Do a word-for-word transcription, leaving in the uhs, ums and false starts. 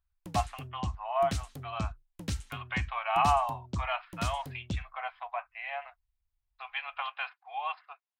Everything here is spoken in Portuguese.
passando pelos órgãos, pela, pelo peitoral, coração, sentindo o coração batendo, subindo pelo pescoço.